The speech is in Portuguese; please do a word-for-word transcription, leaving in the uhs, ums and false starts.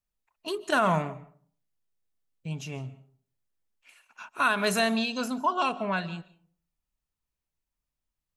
Então, entendi. Ah, mas amigas não colocam ali.